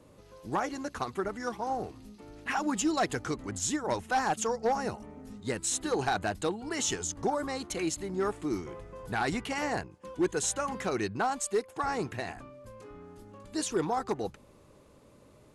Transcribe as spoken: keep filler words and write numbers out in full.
right in the comfort of your home. How would you like to cook with zero fats or oil, yet still have that delicious gourmet taste in your food? Now you can, with the stone-coated non-stick frying pan. This remarkable